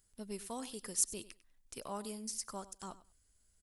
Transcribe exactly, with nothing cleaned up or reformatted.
But before he could speak, the audience got up.